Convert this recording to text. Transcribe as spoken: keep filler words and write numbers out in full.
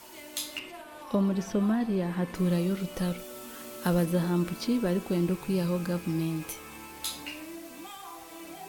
Omuri Somalia haturayo rutaro abazahambuki bari kwenda kwiyaho gavumenti.